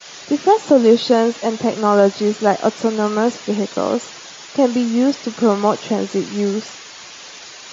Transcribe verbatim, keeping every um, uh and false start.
Because solutions and technologies like autonomous vehicles can be used to promote transit use.